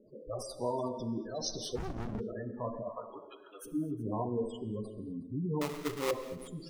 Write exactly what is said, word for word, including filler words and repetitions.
Das war die erste Folge mit ein paar Charakterbegriffen. Wir haben jetzt schon was von dem Hühnerhof gehört, von